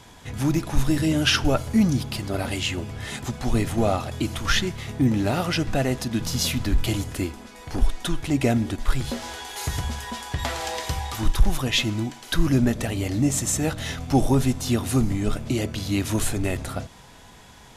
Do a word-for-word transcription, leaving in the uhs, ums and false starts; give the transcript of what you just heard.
Vous découvrirez un choix unique dans la région. Vous pourrez voir et toucher une large palette de tissus de qualité pour toutes les gammes de prix. Vous trouverez chez nous tout le matériel nécessaire pour revêtir vos murs et habiller vos fenêtres.